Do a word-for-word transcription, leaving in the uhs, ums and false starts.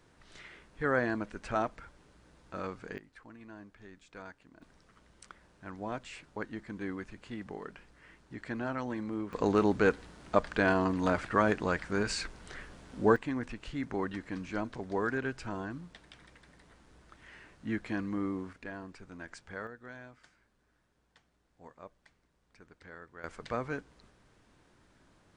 Here I am at the top of a twenty-nine page document, and watch what you can do with your keyboard. You can not only move a little bit up, down, left, right like this. Working with your keyboard, you can jump a word at a time. You can move down to the next paragraph or up to the paragraph above it.